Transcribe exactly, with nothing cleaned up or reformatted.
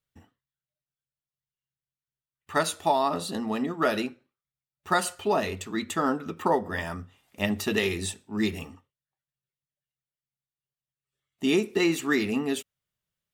Press pause, and when you're ready, press play to return to the program and today's reading. The eighth day's reading is